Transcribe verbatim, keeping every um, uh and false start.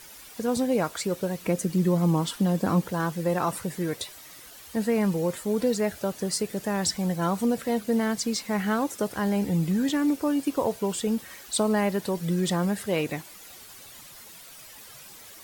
Het was een reactie op de raketten die door Hamas vanuit de enclave werden afgevuurd. Een V N-woordvoerder zegt dat de secretaris-generaal van de Verenigde Naties herhaalt dat alleen een duurzame politieke oplossing zal leiden tot duurzame vrede.